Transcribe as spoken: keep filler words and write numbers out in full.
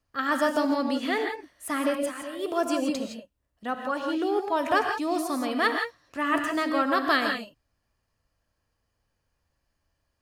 आज त म बिहान साढे चारै बजे उठेँ र पहिलोपल्ट त्यो समयमा प्रार्थना गर्न पाएँ।